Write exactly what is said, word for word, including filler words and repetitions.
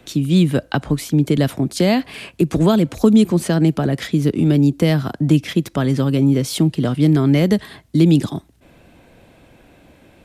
qui vivent à proximité de la frontière et pour voir les premiers concernés par la crise humanitaire décrite par les organisations qui leur viennent en aide, les migrants.